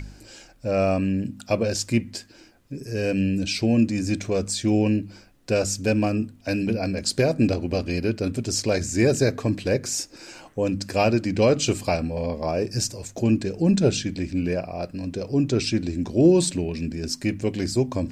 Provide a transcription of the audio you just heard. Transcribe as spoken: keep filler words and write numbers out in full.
Ähm, aber es gibt ähm, schon die Situation, dass wenn man ein, mit einem Experten darüber redet, dann wird es gleich sehr, sehr komplex. Und gerade die deutsche Freimaurerei ist aufgrund der unterschiedlichen Lehrarten und der unterschiedlichen Großlogen, die es gibt, wirklich so komplex,